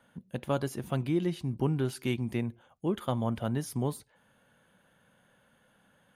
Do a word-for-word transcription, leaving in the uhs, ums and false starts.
etwa des Evangelischen Bundes gegen den Ultramontanismus,